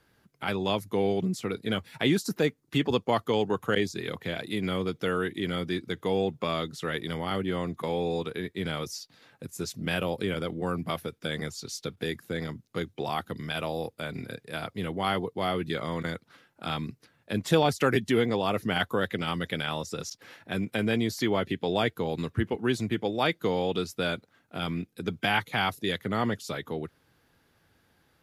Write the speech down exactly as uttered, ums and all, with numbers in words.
I love gold and sort of, you know, I used to think people that bought gold were crazy. Okay. You know, that they're, you know, the, the gold bugs, right? You know, why would you own gold? You know, it's, it's this metal, you know, that Warren Buffett thing. It's just a big thing, a big block of metal. And, uh, you know, why, why would you own it? Um, until I started doing a lot of macroeconomic analysis. And, and then you see why people like gold. And the people, reason people like gold is that um, the back half of the economic cycle, which